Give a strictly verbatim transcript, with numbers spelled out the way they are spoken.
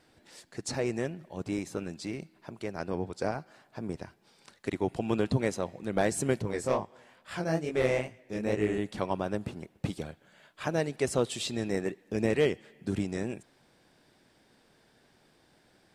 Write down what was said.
그 차이는 어디에 있었는지 함께 나눠보고자 합니다. 그리고 본문을 통해서, 오늘 말씀을 통해서 하나님의 은혜를 경험하는 비결, 하나님께서 주시는 은혜를 누리는